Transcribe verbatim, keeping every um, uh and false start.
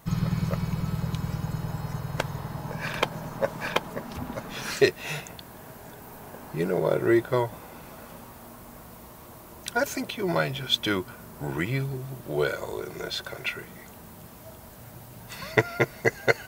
You know what, Rico? I think you might just do real well in this country.